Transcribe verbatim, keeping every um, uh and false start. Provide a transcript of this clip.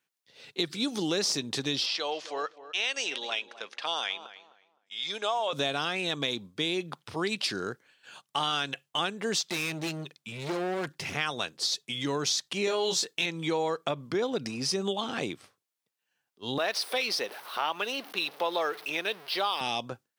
If you've listened to this show for any length of time, you know that I am a big preacher on understanding your talents, your skills, and your abilities in life. Let's face it, how many people are in a job